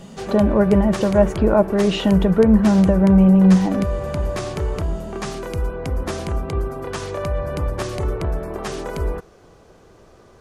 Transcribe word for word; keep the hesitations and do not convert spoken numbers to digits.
and organized a rescue operation to bring home the remaining men.